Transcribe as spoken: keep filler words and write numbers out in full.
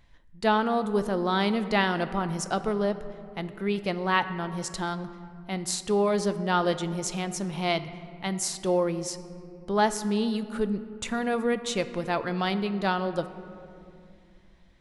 Donald, with a line of down upon his upper lip, and Greek and Latin on his tongue, and stores of knowledge in his handsome head, and stories. Bless me, you couldn't turn over a chip without reminding Donald of